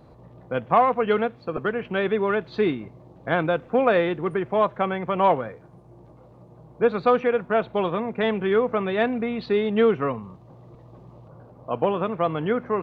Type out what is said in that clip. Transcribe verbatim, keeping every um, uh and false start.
that powerful units of the British Navy were at sea, and that full aid would be forthcoming for Norway. This Associated Press bulletin came to you from the N B C newsroom. A bulletin from the neutral